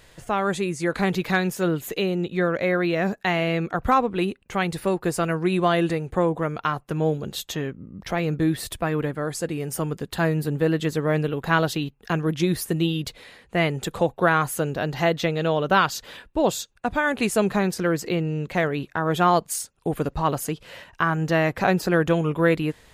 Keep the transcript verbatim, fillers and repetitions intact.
Authorities, your county councils in your area um, are probably trying to focus on a rewilding programme at the moment to try and boost biodiversity in some of the towns and villages around the locality and reduce the need then to cut grass and, and hedging and all of that. But apparently some councillors in Kerry are at odds over the policy, and uh, Councillor Donal Grady